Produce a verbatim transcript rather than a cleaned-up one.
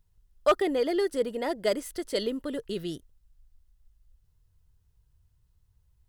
ఒక నెలలో జరిగిన గరిష్ఠ చెల్లింపులు ఇవి.